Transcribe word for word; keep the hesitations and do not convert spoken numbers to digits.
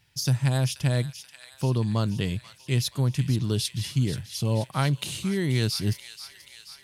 It's the hashtag Photo Monday. It's going to be listed here. So I'm curious if